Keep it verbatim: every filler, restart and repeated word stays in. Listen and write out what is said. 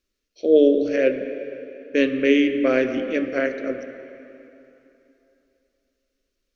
hole had been made by the impact of